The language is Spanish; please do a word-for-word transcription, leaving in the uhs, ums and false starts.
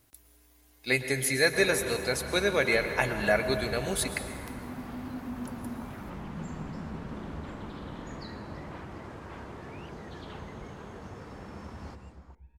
La intensidad de las notas puede variar a lo largo de una música.